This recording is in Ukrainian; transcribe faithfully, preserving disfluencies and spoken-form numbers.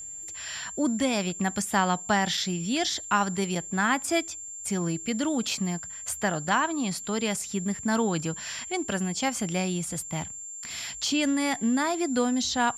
У дев'ять написала перший вірш, а в дев'ятнадцять – цілий підручник «Стародавня історія східних народів». Він призначався для її сестер. Чи не найвідоміша